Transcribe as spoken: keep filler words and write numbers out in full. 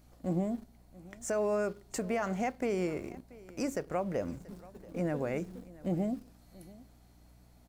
Mm-hmm. So uh, to be unhappy is a problem, in a way. Mm-hmm.